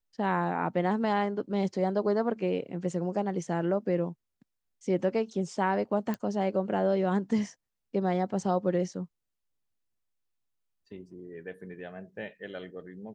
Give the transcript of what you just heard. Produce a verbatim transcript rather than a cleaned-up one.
O sea, apenas me, dando- me estoy dando cuenta porque empecé como que a analizarlo, pero siento que quién sabe cuántas cosas he comprado yo antes que me haya pasado por eso. Sí, sí, definitivamente el algoritmo